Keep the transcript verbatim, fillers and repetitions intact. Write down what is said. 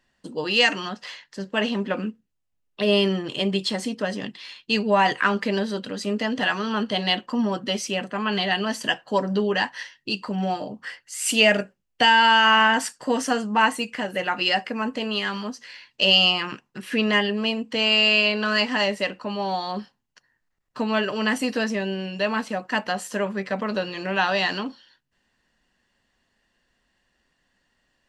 gobiernos. Entonces, por ejemplo, en, en dicha situación, igual, aunque nosotros intentáramos mantener como de cierta manera nuestra cordura y como ciertas cosas básicas de la vida que manteníamos, eh, finalmente no deja de ser como, como una situación demasiado catastrófica por donde uno la vea, ¿no?